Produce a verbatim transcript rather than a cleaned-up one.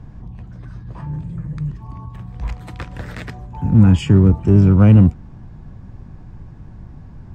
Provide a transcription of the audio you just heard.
I'm not sure what this is, a random